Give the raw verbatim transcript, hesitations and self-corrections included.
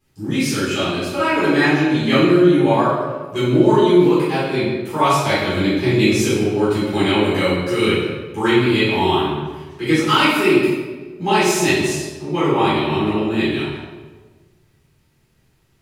research on this, but I would imagine the younger you are, the more you look at the prospect of an impending Civil War two point oh and go, good, bring it on. Because I think, my sense, what do I know? I'm an old man now.